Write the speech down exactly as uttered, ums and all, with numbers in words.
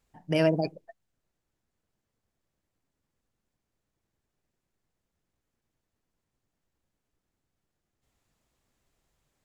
De verdad.